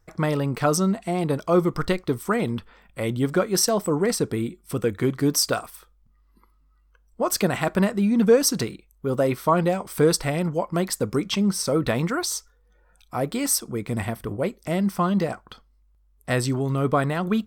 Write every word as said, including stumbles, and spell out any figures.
blackmailing cousin and an overprotective friend, and you've got yourself a recipe for the good good stuff. What's going to happen at the university? Will they find out firsthand what makes the breaching so dangerous? I guess we're going to have to wait and find out. As you all know by now, we